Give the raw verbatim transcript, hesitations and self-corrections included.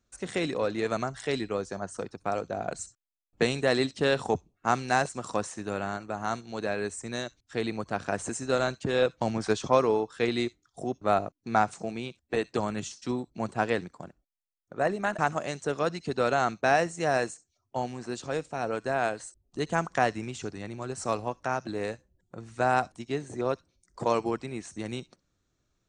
که خیلی عالیه و من خیلی راضیم از سایت فرادرس، به این دلیل که خب هم نظم خاصی دارن و هم مدرسین خیلی متخصصی دارن که آموزش ها رو خیلی خوب و مفهومی به دانشجو منتقل میکنه. ولی من تنها انتقادی که دارم بعضی از آموزش های فرادرس یکم قدیمی شده، یعنی مال سالها قبله و دیگه زیاد کاربردی نیست. یعنی